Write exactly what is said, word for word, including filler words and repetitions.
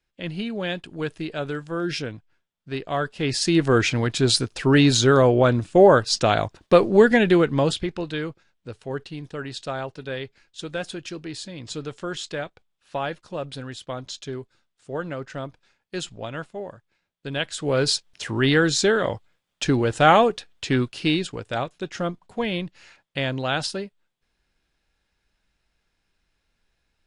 and he went with the other version, the R K C version, which is the three zero one four style. But we're going to do what most people do, the fourteen thirty style today, so that's what you'll be seeing. So the first step, five clubs in response to four no trump, is one or four. The next was three or zero, two without, two keys without the trump queen, and lastly,